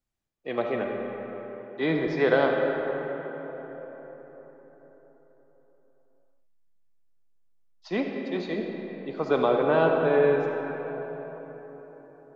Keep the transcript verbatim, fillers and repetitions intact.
Imagina. Sí, sí, sí, era. Sí, sí, sí. Hijos de magnates.